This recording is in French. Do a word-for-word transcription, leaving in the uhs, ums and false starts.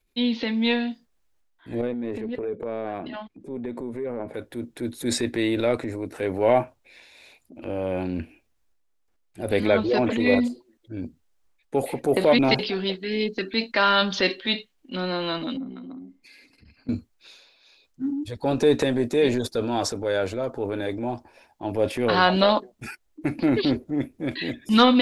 Oui, c'est mieux. Oui, mais C'est je ne mieux. pourrais pas tout découvrir, en fait, tout- tout- tous ces pays-là que je voudrais voir. Euh, Avec Non, c'est l'avion, tu vois. plus, Hmm. Pourquoi, c'est pourquoi plus non? sécurisé, c'est plus calme, c'est plus. Non, non, non, non, non, non, non. Hmm. Mhm. Je comptais t'inviter Et- justement à ce voyage-là pour venir avec moi en voiture. Ah non, non,